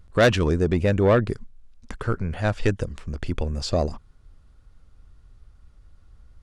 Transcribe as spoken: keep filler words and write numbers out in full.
Gradually they began to argue. The curtain half hid them from the people in the sala.